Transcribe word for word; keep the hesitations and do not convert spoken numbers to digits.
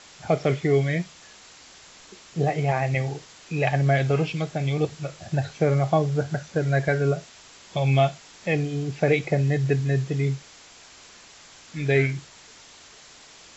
حصل فيهم ايه؟ لا يعني يعني ما يقدروش مثلا يقولوا احنا خسرنا حظ، احنا خسرنا كذا، لا. هما الفريق كان ند بند ليه. ده